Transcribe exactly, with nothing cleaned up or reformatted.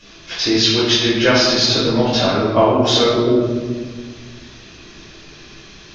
which do justice to the motto are also all